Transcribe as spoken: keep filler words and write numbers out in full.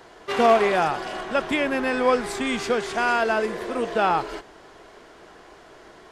Victoria, la tiene en el bolsillo, ya la disfruta.